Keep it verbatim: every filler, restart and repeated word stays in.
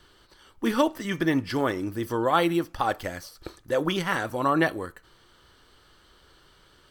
We hope that you've been enjoying the variety of podcasts that we have on our network.